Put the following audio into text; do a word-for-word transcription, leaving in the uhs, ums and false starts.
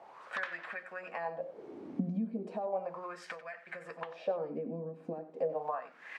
fairly quickly, and you can tell when the glue is still wet because it will shine, it will reflect in the light.